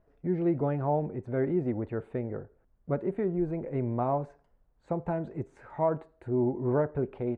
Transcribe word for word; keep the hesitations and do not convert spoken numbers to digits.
Usually going home, it's very easy with your finger. But if you're using a mouse, sometimes it's hard to replicate